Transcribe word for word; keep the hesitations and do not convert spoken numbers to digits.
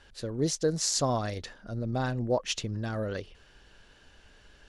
Sir Risdon sighed, and the man watched him narrowly.